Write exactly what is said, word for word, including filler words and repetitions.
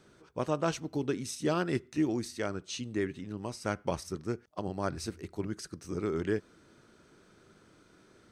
Vatandaş bu konuda isyan etti. O isyanı Çin devleti inanılmaz sert bastırdı. Ama maalesef ekonomik sıkıntıları öyle